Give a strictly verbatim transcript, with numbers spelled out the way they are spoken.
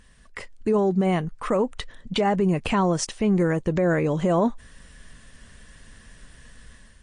the old man croaked, jabbing a calloused finger at the burial hill.